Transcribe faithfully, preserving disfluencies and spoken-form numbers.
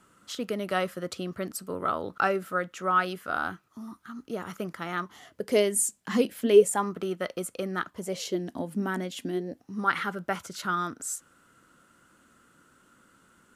actually going to go for the team principal role over a driver. Oh, um, yeah, I think I am, because hopefully somebody that is in that position of management might have a better chance.